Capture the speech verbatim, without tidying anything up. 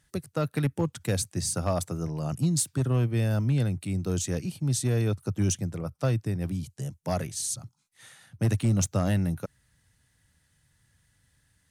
Spektaakkeli-podcastissa haastatellaan inspiroivia ja mielenkiintoisia ihmisiä, jotka työskentelevät taiteen ja viihteen parissa. Meitä kiinnostaa ennen kaikkea